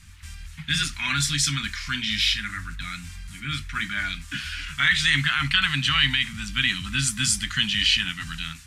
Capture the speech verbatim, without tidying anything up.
This is honestly some of the cringiest shit I've ever done. Like, this is pretty bad. I actually am I'm kind of enjoying making this video, but this is this is the cringiest shit I've ever done.